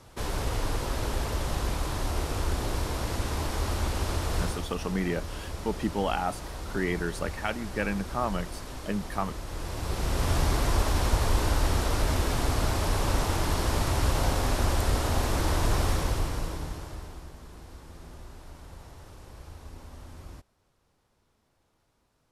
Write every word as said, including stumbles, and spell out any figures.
Of social media, well, people ask creators like, how do you get into comics and comic